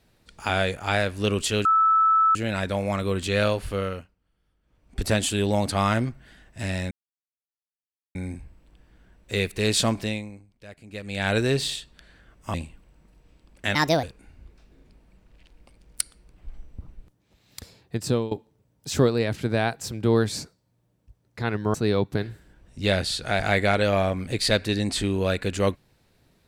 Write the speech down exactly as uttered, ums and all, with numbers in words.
I I have little children. I don't want to go to jail for potentially a long time. And if there's something that can get me out of this, um, and I'll do it. And so shortly after that, some doors kind of miraculously open. Yes, I, I got um, accepted into like a drug